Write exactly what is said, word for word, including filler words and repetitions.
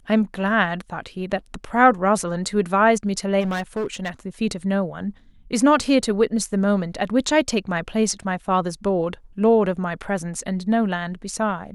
"I am glad," thought he, "that the proud Rosalind, who advised me to lay my fortune at the feet of no one, is not here to witness the moment at which I take my place at my father's board, lord of my presence and no land beside."